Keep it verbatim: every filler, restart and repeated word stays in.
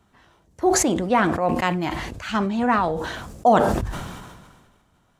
ทุกสิ่งทุกอย่างรวมกันเนี่ยทำให้เราอด